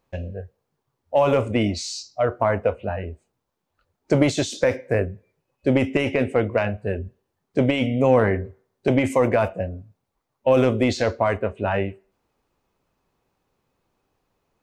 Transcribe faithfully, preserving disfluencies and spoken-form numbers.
And all of these are part of life. To be suspected, to be taken for granted, to be ignored, to be forgotten. All of these are part of life.